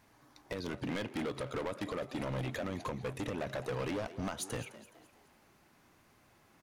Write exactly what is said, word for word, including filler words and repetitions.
Es el primer piloto acrobático latinoamericano en competir en la categoría Máster.